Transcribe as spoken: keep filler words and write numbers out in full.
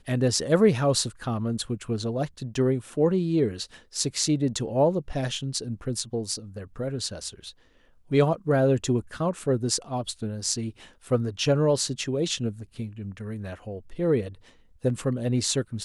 and as every House of Commons which was elected during forty years succeeded to all the passions and principles of their predecessors, we ought rather to account for this obstinacy from the general situation of the kingdom during that whole period than from any circumstance